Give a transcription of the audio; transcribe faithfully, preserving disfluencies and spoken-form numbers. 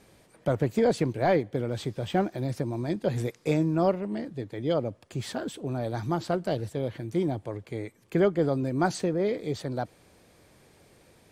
Perspectiva siempre hay, pero la situación en este momento es de enorme deterioro. Quizás una de las más altas de la historia de Argentina, porque creo que donde más se ve es en la